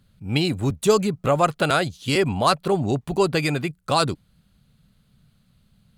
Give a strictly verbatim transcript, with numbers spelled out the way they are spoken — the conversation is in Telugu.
మీ ఉద్యోగి ప్రవర్తన ఏ మాత్రం ఒప్పుకోతగినది కాదు.